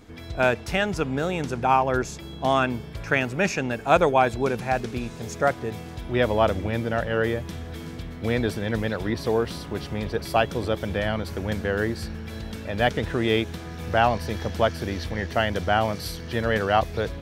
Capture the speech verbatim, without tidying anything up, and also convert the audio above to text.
uh, tens of millions of dollars on transmission that otherwise would have had to be constructed. We have a lot of wind in our area. Wind is an intermittent resource, which means it cycles up and down as the wind varies, and that can create balancing complexities when you're trying to balance generator output